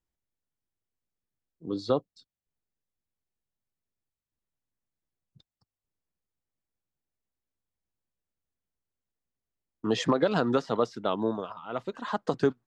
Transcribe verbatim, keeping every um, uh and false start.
بالضبط. مش مجال هندسة بس، ده عموما على فكرة حتى طب.